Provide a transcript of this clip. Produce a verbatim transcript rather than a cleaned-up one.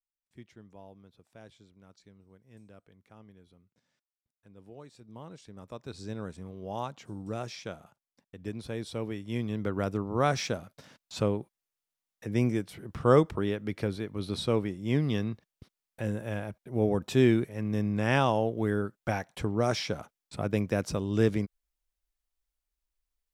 future involvements of fascism, Nazism would end up in communism. And the voice admonished him. I thought this is interesting. Watch Russia. It didn't say Soviet Union, but rather Russia. So I think it's appropriate because it was the Soviet Union and uh, World War Two, and then now we're back to Russia. So I think that's a living